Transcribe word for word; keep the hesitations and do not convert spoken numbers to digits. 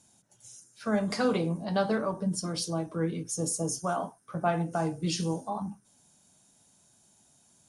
For encoding, another open source library exists as well, provided by VisualOn.